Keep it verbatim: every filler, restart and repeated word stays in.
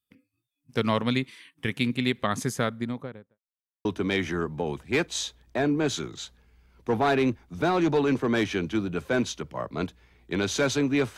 तो normally trekking के लिए पाँच से सात दिनों का रहता है. To measure both hits and misses, providing valuable information to the Defense Department in assessing the